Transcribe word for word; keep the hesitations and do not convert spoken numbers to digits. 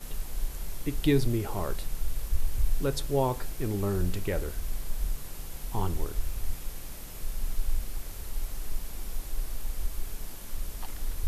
It gives me heart. Let's walk and learn together. Onward.